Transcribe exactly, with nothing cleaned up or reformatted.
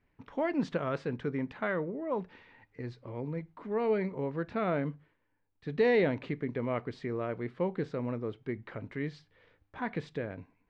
importance to us and to the entire world is only growing over time. Today on Keeping Democracy Alive, we focus on one of those big countries, Pakistan.